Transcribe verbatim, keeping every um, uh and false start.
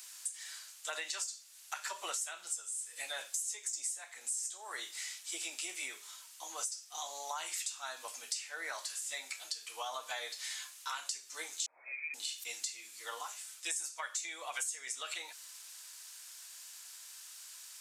that in just a couple of sentences, in a sixty second story, he can give you almost a lifetime of material to think and to dwell about and to bring change into your life. This is part two of a series looking